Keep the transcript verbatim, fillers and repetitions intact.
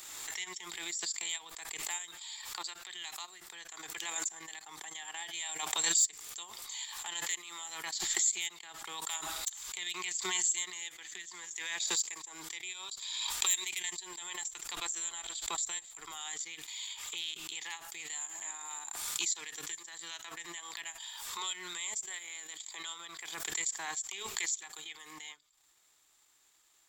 temps imprevistos que hi ha hagut aquest any, causat per la Covid, però també per l'avançament de la campanya agrària o la por del sector, a no tenir mà d'obra suficient que va provocar que vingués més gent i de perfils més diversos que anys anteriors, podem dir que l'Ajuntament ha estat capaç de donar resposta de forma àgil i, i ràpida eh, i sobretot ens ha ajudat a aprendre encara molt més de, del fenomen que es repeteix cada estiu, que és l'acolliment de